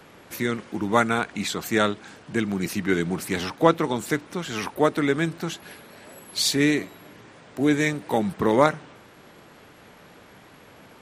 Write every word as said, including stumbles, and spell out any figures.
urbana y social del municipio de Murcia. Esos cuatro conceptos, esos cuatro elementos se pueden comprobar